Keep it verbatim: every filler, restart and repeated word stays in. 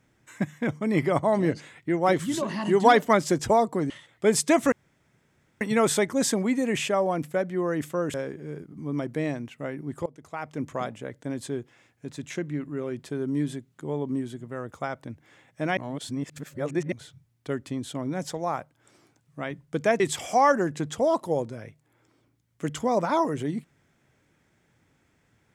When you go home, your your wife you know your wife it. wants to talk with you, but it's different. You know, it's like, listen, we did a show on February first uh, with my band, right? We call it the Clapton Project, and it's a it's a tribute really to the music, all the music of Eric Clapton. And I thirteen songs. That's a lot, right? But that it's harder to talk all day for twelve hours. Are you?